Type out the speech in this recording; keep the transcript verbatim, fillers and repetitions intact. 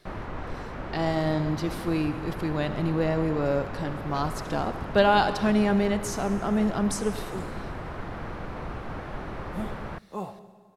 And if we if we went anywhere, we were kind of masked up. But uh, Tony, I mean, it's I'm, I mean, I'm sort of.